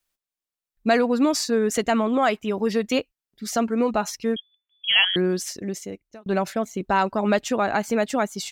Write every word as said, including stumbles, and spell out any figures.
Malheureusement, ce, cet amendement a été rejeté, tout simplement parce que le, le secteur de l'influence n'est pas encore mature, assez mature, assez